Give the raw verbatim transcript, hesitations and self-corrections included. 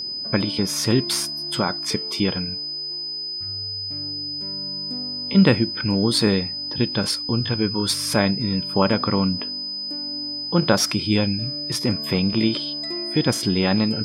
Körperliches Selbst zu akzeptieren. In der Hypnose tritt das Unterbewusstsein in den Vordergrund und das Gehirn ist empfänglich für das Lernen und